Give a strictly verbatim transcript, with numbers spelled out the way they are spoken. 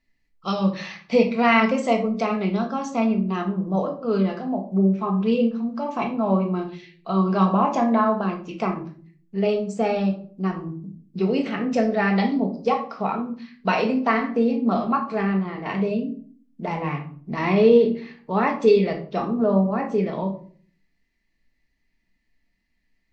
Ừ, thiệt ra cái xe Phương Trang này nó có xe giường nằm, mỗi người là có một buồng phòng riêng, không có phải ngồi mà ờ, gò bó chân đâu. Bà chỉ cần lên xe nằm duỗi thẳng chân ra, đánh một giấc khoảng bảy đến tám tiếng, mở mắt ra là đã đến Đà Lạt đấy. Quá chi là chuẩn luôn, quá chi là ok.